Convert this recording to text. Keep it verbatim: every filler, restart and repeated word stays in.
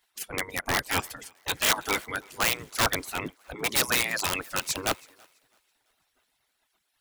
social media broadcasters, and they were talking with Lane Jorgensen, immediately liaison for Chinook